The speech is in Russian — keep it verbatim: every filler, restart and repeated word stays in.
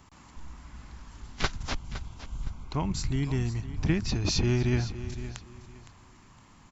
дом с лилиями третья серия